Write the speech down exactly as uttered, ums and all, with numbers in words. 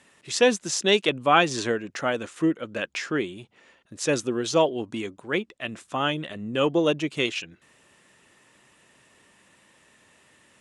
She says the snake advises her to try the fruit of that tree and says the result will be a great and fine and noble education.